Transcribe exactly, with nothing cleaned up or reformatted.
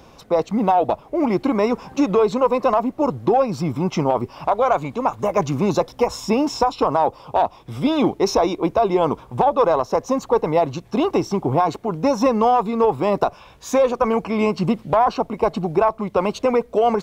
Pet Minalba, um litro e meio de dois reais e noventa e nove centavos por dois reais e vinte e nove centavos. Agora, Vinho, tem uma adega de vinhos aqui que é sensacional. Ó, vinho, esse aí, o italiano, Valdorella, setecentos e cinquenta mililitros de trinta e cinco reais por dezenove reais e noventa centavos. Seja também um cliente V I P, baixa o aplicativo gratuitamente, tem um e-commerce